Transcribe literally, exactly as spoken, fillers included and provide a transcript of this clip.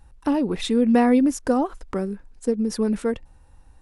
"I wish you would marry Miss Garth, brother," said Miss Winifred.